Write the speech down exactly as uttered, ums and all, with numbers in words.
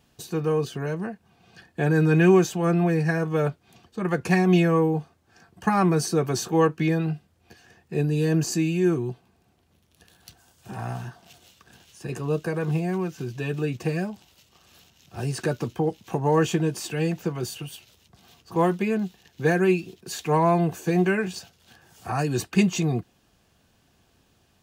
to those forever. And in the newest one, we have a sort of a cameo promise of a Scorpion in the M C U. Uh, let's take a look at him here with his deadly tail. Uh, he's got the pro proportionate strength of a Scorpion. Very strong fingers. Uh, he was pinching